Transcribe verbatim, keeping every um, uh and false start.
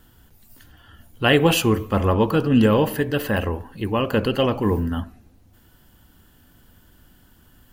L'aigua surt per la boca d'un lleó fet de ferro, igual que tota la columna.